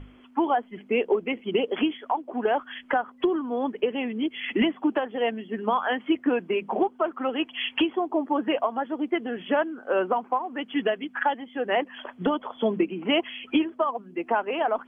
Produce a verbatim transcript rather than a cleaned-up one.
pour assister au défilé riche en couleurs, car tout le monde est réuni, les scouts algériens musulmans ainsi que des groupes folkloriques qui sont composés en majorité de jeunes euh, enfants vêtus d'habits traditionnels. D'autres sont déguisés, ils forment des carrés alors